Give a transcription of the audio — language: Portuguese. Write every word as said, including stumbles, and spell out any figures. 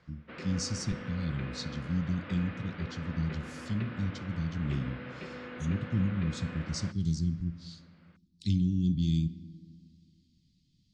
que se separam, se dividem entre atividade fim e atividade meio. É muito comum isso acontecer, por exemplo, em um ambiente